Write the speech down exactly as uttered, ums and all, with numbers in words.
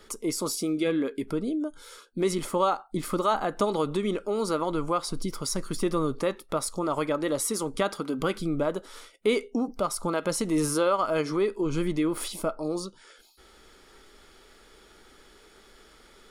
et son single éponyme, mais il faudra, il faudra attendre deux mille onze avant de voir ce titre s'incruster dans nos têtes parce qu'on a regardé la saison quatre de Breaking Bad et ou parce qu'on a passé des heures à jouer au jeu vidéo FIFA onze.